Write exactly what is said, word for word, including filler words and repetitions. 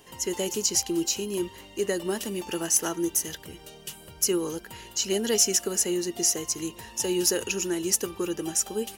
святоотеческим учением и догматами православной церкви. Теолог, член Российского союза писателей, Союза журналистов города Москвы